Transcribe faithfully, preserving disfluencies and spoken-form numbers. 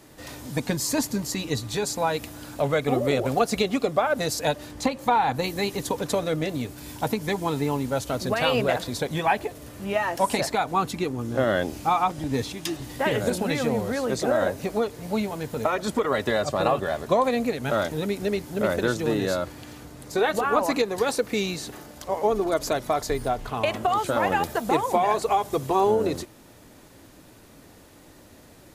The consistency is just like a regular Ooh. rib. And once again, you can buy this at Take Five. They, they, it's, it's on their menu. I think they're one of the only restaurants in Wayne. town who actually start. You like it? Yes. Okay, Scott, why don't you get one, man? All right. I'll, I'll do this. You do. That here, is this really, one is yours. Really good. Right. Here, where, where do you want me to put it? Uh, just put it right there. That's I'll fine. I'll grab it. Go ahead and get it, man. All right. Let me, let me, let me right, finish doing the, this. Uh, so that's, wow. once again, the recipes are on the website, fox eight dot com. It falls right off the bone. It falls off the bone. It's